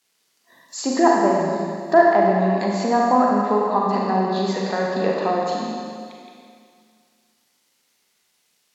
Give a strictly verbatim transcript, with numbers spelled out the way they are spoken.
Siglap Valley, Third Avenue and Singapore Infocomm Technology Security Authority.